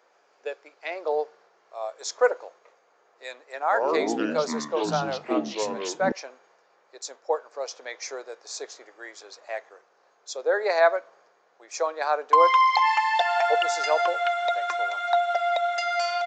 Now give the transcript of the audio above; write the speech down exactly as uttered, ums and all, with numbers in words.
that the angle uh, is critical. In, in our oh, case, because this goes on a, a piece of inspection, it's important for us to make sure that the sixty degrees is accurate. So there you have it. We've shown you how to do it. Hope this is helpful. Thanks for watching.